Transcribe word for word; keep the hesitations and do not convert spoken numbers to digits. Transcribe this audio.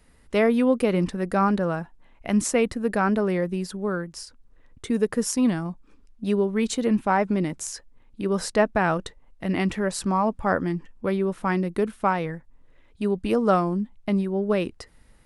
There you will get into the gondola and say to the gondolier these words, "To the casino." You will reach it in five minutes. You will step out and enter a small apartment where you will find a good fire. You will be alone and you will wait.